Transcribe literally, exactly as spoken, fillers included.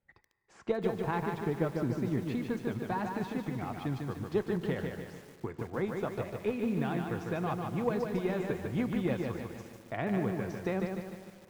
Schedule package pickups and see your cheapest and fastest shipping options from different carriers, with the rates up to eighty-nine percent off U S P S and U P S rates. And with the stamp,